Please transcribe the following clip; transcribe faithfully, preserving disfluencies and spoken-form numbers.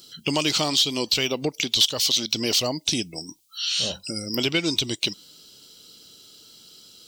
De hade chansen att trada bort lite och skaffa sig lite mer framtid. De. Ja. Men det blev inte mycket.